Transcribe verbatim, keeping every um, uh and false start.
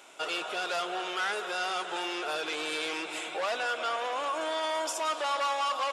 أولئك لهم عذاب أليم ولمن صبر